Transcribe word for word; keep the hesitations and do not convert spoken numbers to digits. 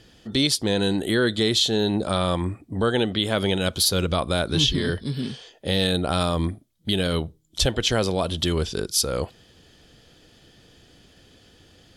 beast, man, and irrigation. Um, we're going to be having an episode about that this mm-hmm, year. Mm-hmm. And, um, you know, temperature has a lot to do with it. So